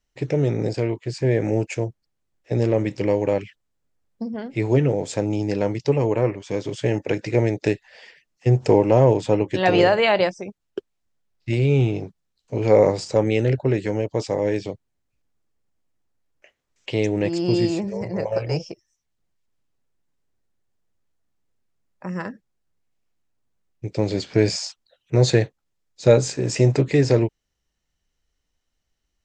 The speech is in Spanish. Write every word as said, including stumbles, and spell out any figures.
que también es algo que se ve mucho en el ámbito laboral. Ujú. Y bueno, o sea, ni en el ámbito laboral, o sea, eso se ve prácticamente en todo lado, o sea, lo que En la vida tú, diaria, sí. sí, o sea, hasta a mí en el colegio me pasaba eso, que una Sí, exposición en el o algo, colegio. Ajá. entonces pues, no sé, o sea, se- siento que es algo